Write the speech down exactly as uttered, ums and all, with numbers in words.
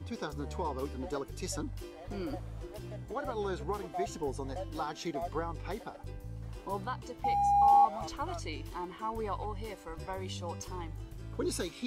two thousand twelve I went to the delicatessen. Hmm. What about all those rotting vegetables on that large sheet of brown paper? Well, that depicts our mortality and how we are all here for a very short time. When you say here,